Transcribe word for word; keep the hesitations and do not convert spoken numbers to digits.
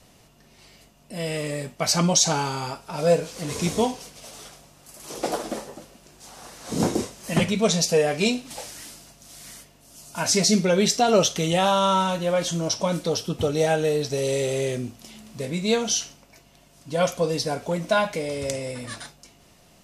Eh, pasamos a, a ver el equipo. El equipo es este de aquí. Así a simple vista, los que ya lleváis unos cuantos tutoriales de, de vídeos, ya os podéis dar cuenta que